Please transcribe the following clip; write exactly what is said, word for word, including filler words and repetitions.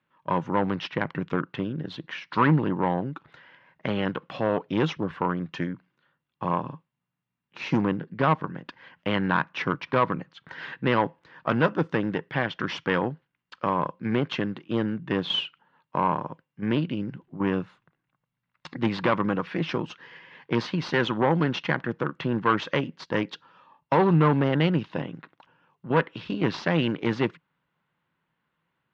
of Romans chapter thirteen is extremely wrong, and Paul is referring to uh, human government and not church governance. Now, another thing that Pastor Spell uh, mentioned in this uh, meeting with these government officials is he says Romans chapter thirteen verse eight states, "Owe no man anything." What he is saying is if